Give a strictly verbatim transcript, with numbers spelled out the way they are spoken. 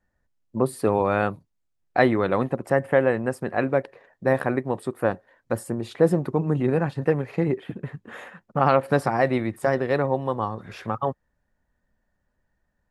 بص هو ايوه، لو انت بتساعد فعلا الناس من قلبك ده هيخليك مبسوط فعلا، بس مش لازم تكون مليونير عشان تعمل خير. انا اعرف ناس عادي بتساعد غيرها هم مع... مش معاهم.